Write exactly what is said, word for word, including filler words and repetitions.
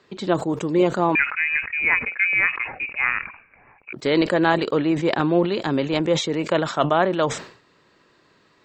na kuutumia kama Luteni Kanali Olivier Amuli ameliambia shirika la habari la